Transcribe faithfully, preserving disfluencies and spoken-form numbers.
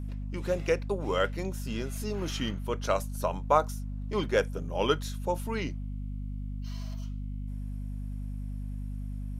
You can get a working C N C machine for just some bucks, you'll get the knowledge for free.